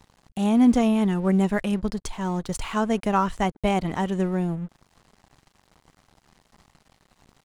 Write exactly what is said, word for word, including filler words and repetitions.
Anne and Diana were never able to tell just how they got off that bed and out of the room.